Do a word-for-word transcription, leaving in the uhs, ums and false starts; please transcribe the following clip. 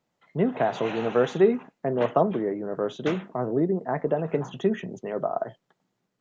Newcastle University and Northumbria University are the leading academic institutions nearby.